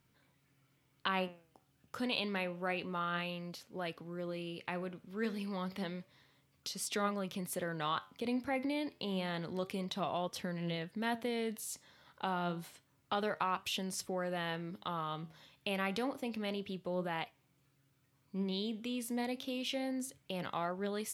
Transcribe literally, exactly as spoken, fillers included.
I couldn't in my right mind, like really, I would really want them to strongly consider not getting pregnant and look into alternative methods of other options for them. Um, and I don't think many people that need these medications and are really